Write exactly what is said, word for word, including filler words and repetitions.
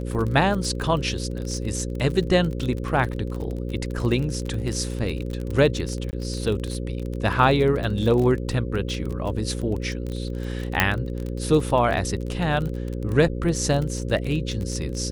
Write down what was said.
For man's consciousness is evidently practical. It clings to his fate, registers, so to speak, the higher and lower temperature of his fortunes, and, so far as it can, represents the agencies